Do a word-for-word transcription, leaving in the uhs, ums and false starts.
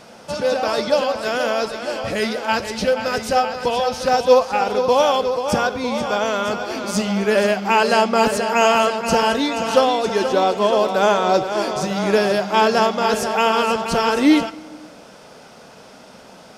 به بیان از هیئت که مطب باشد و ارباب طبیبند، زیر علمت امترین جای جوان است، زیر علمت امترین